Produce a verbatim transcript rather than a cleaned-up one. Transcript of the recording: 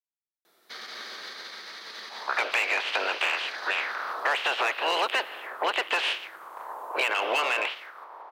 the biggest and the best. Versus like, well, look at look at this, you know, woman